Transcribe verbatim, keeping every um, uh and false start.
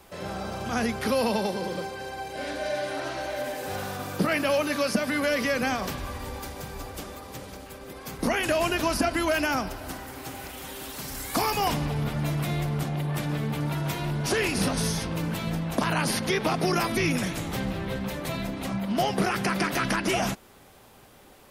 My God. Pray in the Holy Ghost everywhere here now. Pray in the Holy Ghost everywhere now. Come on. Jesus. Paraskiba buravine. Mombra kakakadia.